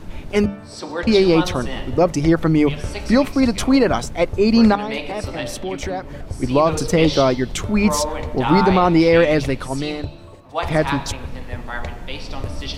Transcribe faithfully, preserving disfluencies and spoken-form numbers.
in so the P A A tournament. We'd love to hear from you. Feel free to tweet at us at eighty-nine F M Sports Wrap. We'd love to take uh, your tweets. We'll read them on the air as they come in. What's happening in the environment based on decisions